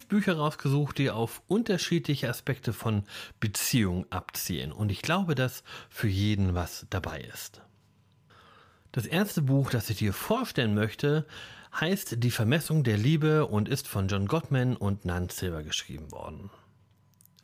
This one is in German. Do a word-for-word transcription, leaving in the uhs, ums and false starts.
Bücher rausgesucht, die auf unterschiedliche Aspekte von Beziehungen abzielen. Und ich glaube, dass für jeden was dabei ist. Das erste Buch, das ich dir vorstellen möchte, heißt Die Vermessung der Liebe und ist von John Gottman und Nan Silver geschrieben worden.